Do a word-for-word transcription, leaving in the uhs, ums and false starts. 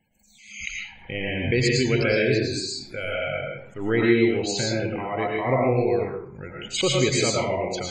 And basically what that is is uh, the radio will send an audio, audible or, or it's supposed to be a sub-audible